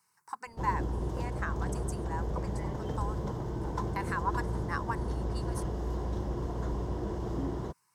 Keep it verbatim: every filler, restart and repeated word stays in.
พอเป็นแบบนี้เนี่ยถามว่าจริงๆแล้วก็เป็นช่วงต้นๆแต่ถามว่ามาถึงณวันนี้พี่ก็